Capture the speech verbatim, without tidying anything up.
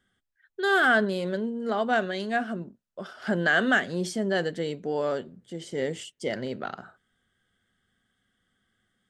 那你们老板们应该很很难满意现在的这一波这些简历吧？